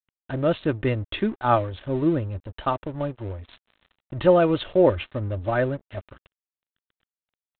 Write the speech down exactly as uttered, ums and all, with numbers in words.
I must have been two hours hallooing at the top of my voice until I was hoarse from the violent effort.